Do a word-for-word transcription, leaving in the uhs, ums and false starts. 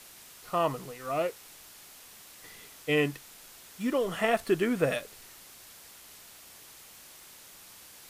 commonly, right? And you don't have to do that.